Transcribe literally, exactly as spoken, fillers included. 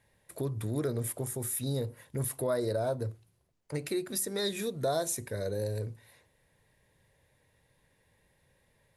Ficou dura, não ficou fofinha, não ficou airada. Eu queria que você me ajudasse, cara. É,